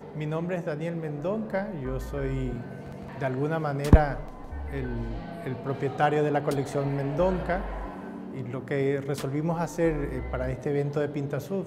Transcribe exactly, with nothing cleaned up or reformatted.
Mi nombre es Daniel Mendonca, yo soy de alguna manera el, el propietario de la colección Mendonca, y lo que resolvimos hacer para este evento de Pintasur